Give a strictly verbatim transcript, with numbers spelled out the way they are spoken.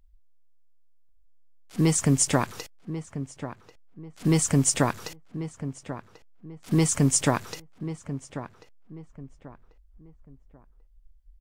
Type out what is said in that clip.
misconstruct, misconstruct, misconstruct, misconstruct, misconstruct, misconstruct, misconstruct, misconstruct.